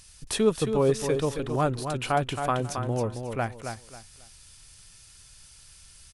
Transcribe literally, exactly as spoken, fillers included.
Two of the boys set off at once to try to find some more flax.